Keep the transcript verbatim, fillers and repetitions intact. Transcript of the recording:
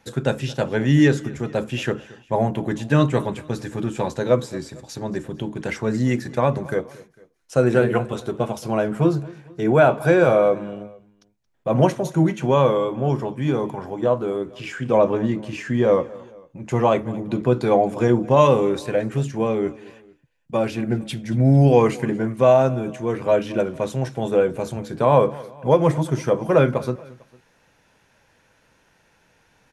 Est-ce que tu affiches ta vraie vie? Est-ce que tu vois, t'affiches euh, par exemple ton quotidien? Tu vois, quand tu postes des photos sur Instagram, c'est c'est forcément des photos que tu as choisies, et cetera. Donc, euh, ça, déjà, les gens postent pas forcément la même chose. Et ouais, après, euh, bah, moi, je pense que oui, tu vois, euh, moi, aujourd'hui, euh, quand je regarde euh, qui je suis dans la vraie vie et qui je suis, euh, tu vois, genre avec mes groupes de potes euh, en vrai ou pas, euh, c'est la même chose, tu vois. Euh, bah, j'ai le même type d'humour, euh, je fais les mêmes vannes, euh, tu vois, je réagis de la même façon, je pense de la même façon, et cetera. Euh, ouais, moi, je pense que je suis à peu près la même personne.